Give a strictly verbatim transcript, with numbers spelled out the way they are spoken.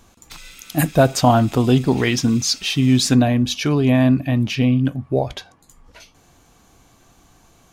At that time, for legal reasons, she used the names Julianne and Jean Watt.